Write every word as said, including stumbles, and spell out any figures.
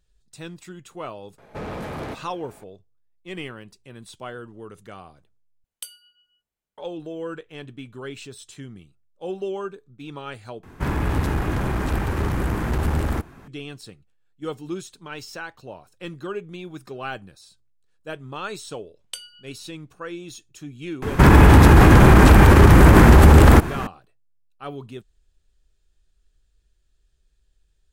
ten through twelve, powerful, inerrant, and inspired Word of God. O Lord, and be gracious to me. O Lord, be my helper. Dancing, you have loosed my sackcloth, and girded me with gladness, that my soul may sing praise to you. God, I will give